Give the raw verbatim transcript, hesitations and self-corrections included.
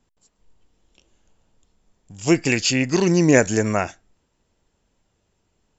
выключи игру немедленно